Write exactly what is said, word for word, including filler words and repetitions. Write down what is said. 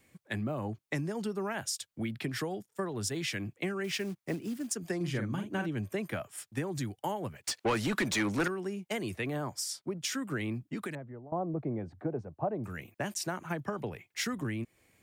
and mow, and they'll do the rest. Weed control, fertilization, aeration, and even some things you might not even think of. They'll do all of it, while you can do literally anything else. With TruGreen, you can have your lawn looking as good as a putting green. That's not hyperbole. TruGreen